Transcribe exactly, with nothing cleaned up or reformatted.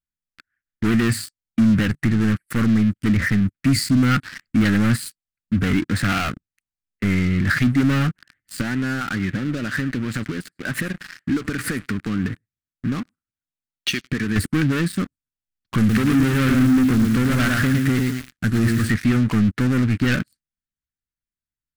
puedes invertir de una forma inteligentísima y además, o sea, eh, legítima, sana, ayudando a la gente. O sea, puedes hacer lo perfecto, ponle, ¿no? Sí. Pero después de eso, con todo el dinero del mundo, con toda la gente a tu disposición, con todo lo que quieras,